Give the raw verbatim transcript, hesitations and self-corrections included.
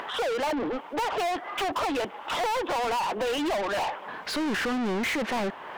水了，那些住客也撤走了，没有了。所以说您是在